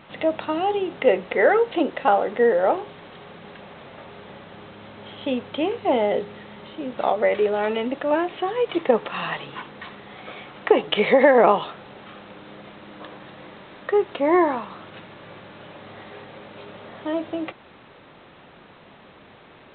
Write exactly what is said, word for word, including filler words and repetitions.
Let's go potty. Good girl, pink collar girl. She did. She's already learning to go outside to go potty. Good girl. Good girl. I think